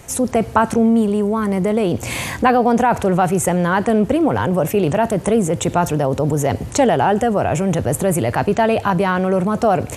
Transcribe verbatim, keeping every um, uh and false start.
o sută patru milioane de lei. Dacă contractul va fi semnat, în primul an vor fi livrate treizeci și patru de autobuze. Celelalte vor ajunge pe străzile capitalei abia anul următor.